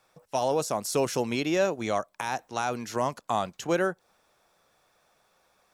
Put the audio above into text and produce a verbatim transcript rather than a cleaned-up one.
Follow us on social media. We are at Loud and Drunk on Twitter.